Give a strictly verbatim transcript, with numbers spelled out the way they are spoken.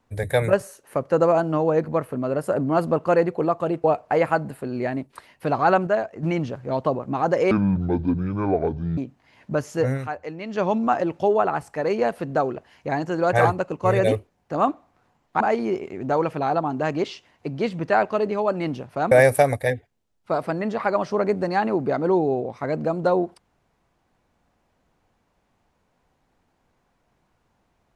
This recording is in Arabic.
ده كم؟ بس فابتدى بقى ان هو يكبر في المدرسه. بالمناسبه القريه دي كلها قريه، هو اي حد في ال... يعني في العالم ده نينجا يعتبر، ما عدا ايه، المدنيين العاديين. بس ح- امم. النينجا هم القوه العسكريه في الدوله. يعني انت دلوقتي حلو. عندك القريه جميل دي، قوي. تمام، اي دوله في العالم عندها جيش، الجيش بتاع القريه دي هو النينجا، فاهم؟ ايوه فاهمك، ايوه. ف- فالنينجا حاجه مشهوره جدا يعني، وبيعملوا حاجات جامده.